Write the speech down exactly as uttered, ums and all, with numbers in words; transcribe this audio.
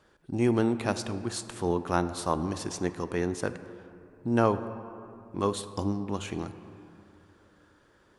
Newman cast a wistful glance on Missus Nickleby and said, "No," most unblushingly.